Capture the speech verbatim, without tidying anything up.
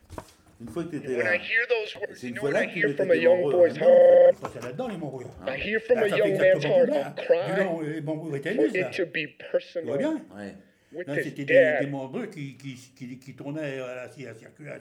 When I hear those words, you know what I hear from a young boy's heart? I hear from a young man's heart, I'll cry for it to be personal with his dad.